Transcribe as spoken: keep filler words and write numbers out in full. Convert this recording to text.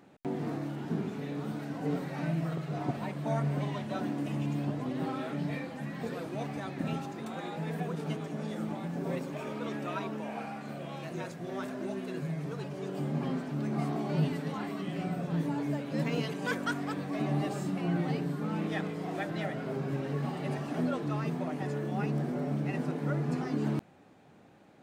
I parked all the way down in Page Street. So I walked down Page Street. Before you get to here, there's a cute little dive bar that has wine. I walked in, it's really cute. Paying here, paying this. Yeah, right near it. It's a cute little dive bar. It has wine, and it's a very tiny.